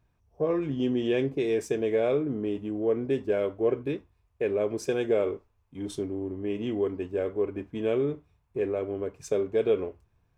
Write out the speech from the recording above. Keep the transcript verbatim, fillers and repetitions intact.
hol yimiyanke e Sénégal meeɗi wonde jagorde e laamu Sénégal. Youssou Ndour meeɗi wonde jagorde pinal e laamu Macky Sall gadano.